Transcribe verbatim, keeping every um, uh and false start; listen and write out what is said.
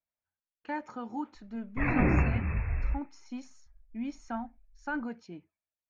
quatre route de Buzançais, trente-six, huit cents, Saint-Gaultier